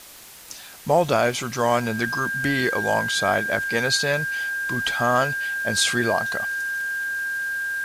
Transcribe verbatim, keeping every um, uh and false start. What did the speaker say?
Maldives were drawn into Group B alongside Afghanistan, Bhutan and Sri Lanka.